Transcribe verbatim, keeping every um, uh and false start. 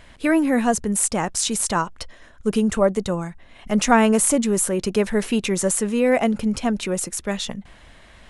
Hearing her husband's steps, she stopped, looking toward the door, and trying assiduously to give her features a severe and contemptuous expression.